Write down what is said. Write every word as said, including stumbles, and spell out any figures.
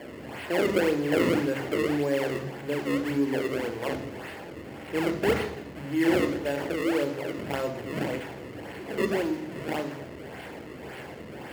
everything moving the same way that we do in everyday life. In the first year, especially of a child's life, everyone has